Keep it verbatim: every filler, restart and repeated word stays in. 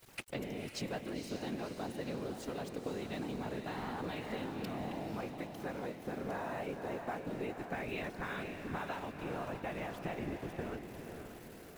Etxi bat dizuten gaur bazere buruz solastuko diren Aimar eta Maite. Maitek zerbait zerbait aipatu dit eta egia esan badagokio baita ere asteari nik uste dut.